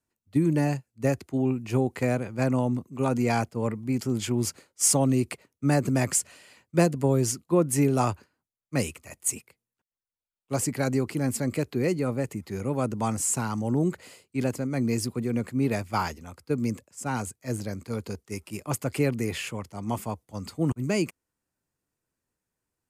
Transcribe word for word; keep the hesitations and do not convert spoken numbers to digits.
Dűne, Deadpool, Joker, Venom, Gladiator, Beetlejuice, Sonic, Mad Max, Bad Boys, Godzilla, melyik tetszik? Klasszik Rádió kilencvenkettő egy, a vetítő rovatban számolunk, illetve megnézzük, hogy önök mire vágynak. Több mint százezren töltötték ki azt a kérdéssort a mafa pont hu-n, hogy melyik